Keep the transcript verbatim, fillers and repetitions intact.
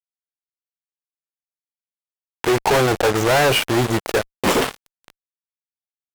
Прикольно так, знаешь, видите.